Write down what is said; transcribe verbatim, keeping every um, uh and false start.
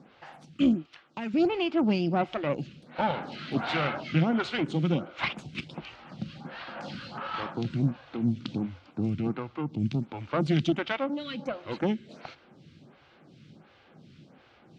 I really need a wee while below. Oh, it's uh, behind the sphinx over there. Fancy a chitter chatter? No, I don't. Okay.